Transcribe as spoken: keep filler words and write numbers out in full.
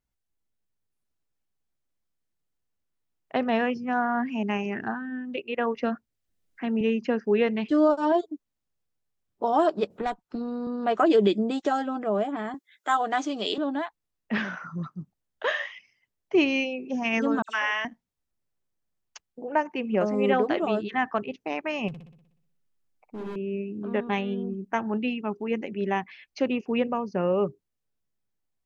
Ê mày ơi, ờ, hè này đã định đi đâu chưa? Hay mình đi chơi Phú Yên này? Chưa ấy, có vậy là ừm, mày có dự định đi chơi luôn rồi á hả? Tao còn đang suy nghĩ luôn á. Thì hè Nhưng rồi mà mà cũng đang tìm hiểu xem đi ừ đâu đúng tại vì rồi. ý là còn ít phép ấy. Thì đợt này Ừm, tao muốn đi vào Phú Yên tại vì là chưa đi Phú Yên bao giờ.